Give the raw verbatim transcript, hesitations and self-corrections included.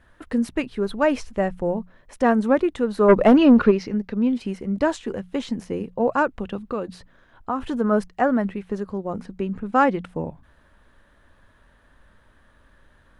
Conspicuous waste, therefore, stands ready to absorb any increase in the community's industrial efficiency or output of goods, after the most elementary physical wants have been provided for.